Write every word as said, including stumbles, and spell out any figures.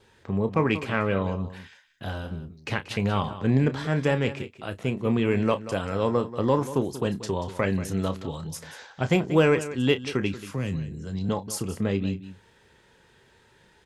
and we'll probably carry on um, catching up. And in the pandemic, I think when we were in lockdown, a lot of a lot of thoughts went to our friends and loved ones. I think where it's literally friends and not sort of maybe